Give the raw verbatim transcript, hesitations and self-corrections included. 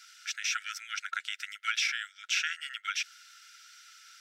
Еще, возможно, какие-то небольшие улучшения, небольшие...